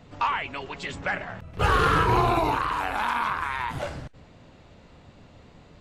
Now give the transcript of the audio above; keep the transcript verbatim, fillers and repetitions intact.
I know which is better.